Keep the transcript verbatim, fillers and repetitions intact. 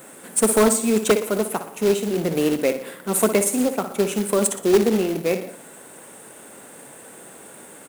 So first you check for the fluctuation in the nail bed. Now for testing the fluctuation, first hold the nail bed